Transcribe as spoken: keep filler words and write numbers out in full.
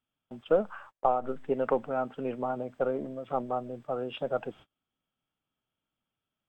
පාද තියෙන රූප යන්ත්‍ර නිර්මාණය කිරීම සම්බන්ධයෙන් පරීක්ෂණ කටයුතු